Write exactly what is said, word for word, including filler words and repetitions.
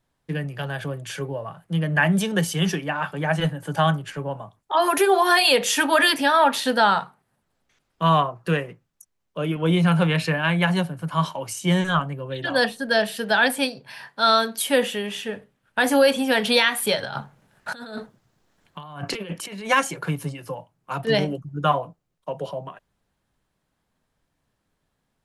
这个你刚才说你吃过吧？那个南京的咸水鸭和鸭血粉丝汤你吃过吗？哦，这个我好像也吃过，这个挺好吃的。啊，对，我我印象特别深，哎，鸭血粉丝汤好鲜啊，那个味是的，道。是的，是的，而且，嗯、确实是，而且我也挺喜欢吃鸭血的。啊，这个其实鸭血可以自己做啊，不过我对，不知道好不好买。